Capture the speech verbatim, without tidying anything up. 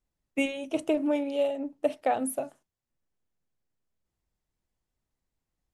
Sí, que estés muy bien. Descansa.